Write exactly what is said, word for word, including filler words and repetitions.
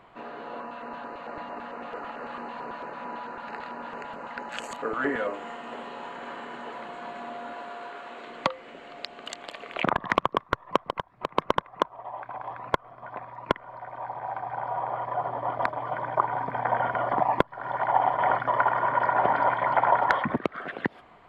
For real.